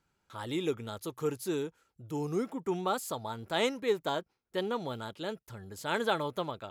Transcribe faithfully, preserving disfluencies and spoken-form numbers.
हालीं लग्नाचो खर्च दोनूय कुटुंबां समानतायेन पेलतात तेन्ना मनांतल्यान थंडसाण जाणवता म्हाका.